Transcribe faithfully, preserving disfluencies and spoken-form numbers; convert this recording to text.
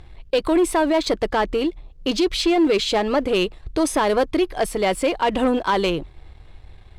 एकोणिसाव्या शतकातील इजिप्शियन वेश्यांमध्ये तो सार्वत्रिक असल्याचे आढळून आले.